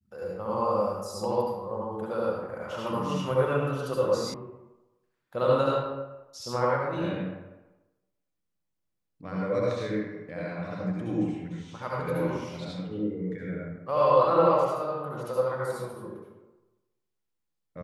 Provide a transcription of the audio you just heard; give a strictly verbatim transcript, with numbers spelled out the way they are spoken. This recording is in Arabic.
اللي هو اتصالات وكهربا وكده، عشان اخش مجال الديجيتال اي تي الكلام ده، بس ما عجبنيش. تمام. ما عجبكش؟ يعني ما حبيتوش، ما مش حبيتهوش. عشان طول كده؟ اه انا لو اشتغل ممكن اشتغل حاجه سوفت وير.